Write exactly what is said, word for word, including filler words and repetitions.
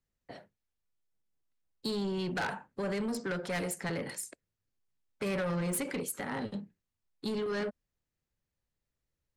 Y va, podemos bloquear escaleras, pero es de cristal. Y luego